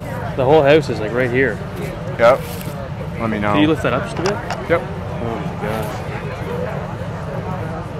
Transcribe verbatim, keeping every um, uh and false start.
The whole house is like right here. Yep. Let me know. Can you lift that up just a bit? Yep. Oh my god.